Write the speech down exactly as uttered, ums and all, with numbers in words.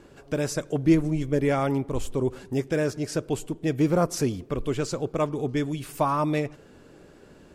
které se objevují v mediálním prostoru. Některé z nich se postupně vyvracejí, protože se opravdu objevují fámy